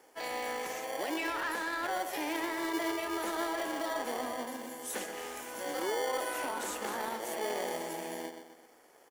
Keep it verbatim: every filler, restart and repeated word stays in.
When you're out of hand and your mud and bubbles roll across my face.